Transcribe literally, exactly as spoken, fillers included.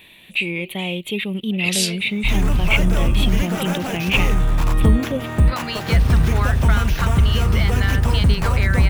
指在接种疫苗的人身上发生的新冠病毒感染，从各。When we get support from companies in the San Diego area.